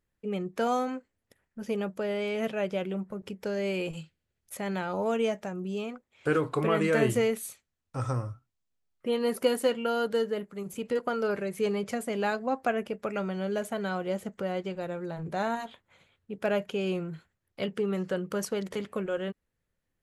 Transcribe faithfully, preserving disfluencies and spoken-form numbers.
pimentón, o si no puedes rallarle un poquito de zanahoria también. Pero, ¿cómo Pero haría ahí? entonces Ajá. tienes que hacerlo desde el principio cuando recién echas el agua para que por lo menos la zanahoria se pueda llegar a ablandar y para que el pimentón pues suelte el color